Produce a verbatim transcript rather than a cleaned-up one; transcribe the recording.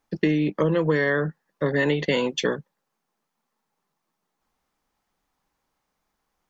to be unaware of any danger.